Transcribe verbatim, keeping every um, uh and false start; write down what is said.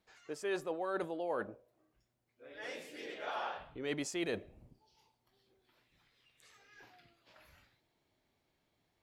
This is the word of the Lord. Thanks be to God. You may be seated.